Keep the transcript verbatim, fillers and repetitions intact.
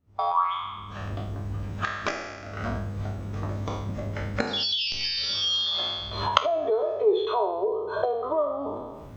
Tender is tall and room